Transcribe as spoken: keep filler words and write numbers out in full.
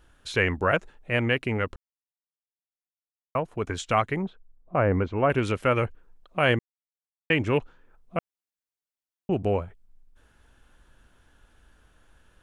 Same breath, and making a elf with his stockings. I am as light as a feather. I am an angel. I am a schoolboy.